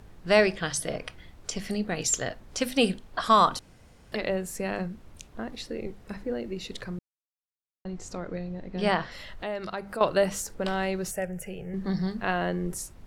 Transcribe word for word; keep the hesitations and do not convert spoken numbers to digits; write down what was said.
Very classic. Tiffany bracelet. Tiffany heart. It is, yeah. Actually, I feel like these should come. I need to start wearing it again. Yeah. Um, I got this when I was seventeen, mm-hmm. and